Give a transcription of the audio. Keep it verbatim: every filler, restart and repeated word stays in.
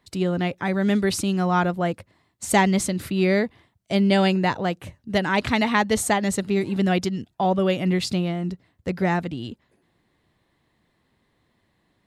deal. And I, I remember seeing a lot of like sadness and fear, and knowing that like then I kind of had this sadness and fear, even though I didn't all the way understand the gravity.